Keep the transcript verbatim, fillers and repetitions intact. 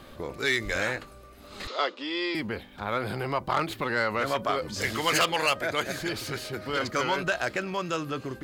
Vinga. Aquí, bé, ara anem a pans, perquè... Anem a pans. Hem començat molt ràpid, oi? Sí, sí, sí. És que el món de, aquest món del, del corpí